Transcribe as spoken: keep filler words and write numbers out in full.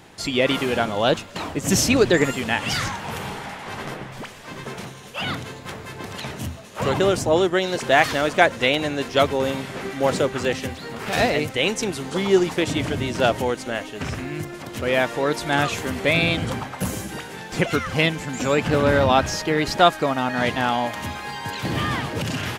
See Yeti do it on the ledge. It's to see what they're going to do next. Joykiller slowly bringing this back. Now he's got Dane in the juggling, more so position. Okay. And Dane seems really fishy for these uh, forward smashes. Mm-hmm. But yeah, forward smash from Bane. Tipper pin from Joykiller. Lots of scary stuff going on right now.